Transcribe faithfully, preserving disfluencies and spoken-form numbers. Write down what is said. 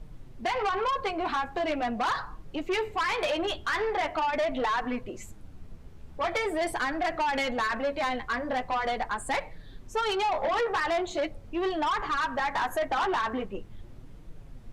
Then one more thing you have to remember, if you find any unrecorded liabilities. What is this unrecorded liability and unrecorded asset? So in your old balance sheet, you will not have that asset or liability.